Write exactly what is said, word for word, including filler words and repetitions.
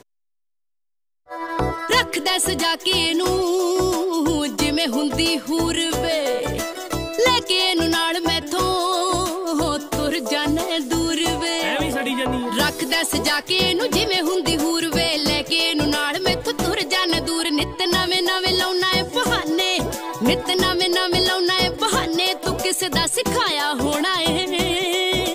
रखदा सजा के नू जिवें हुंदी हूर वे, लेके नू नाल मैथों तुर जाने दूर वे। रखदा सजा के नू जिवें हुंदी हूर वे, लेके नू नाल मैथों तुर जाने दूर। नित नवें नवें लाउना है बहाने, नित नवें नवें लाउना है बहाने, तू किसे दा सिखाया होना है।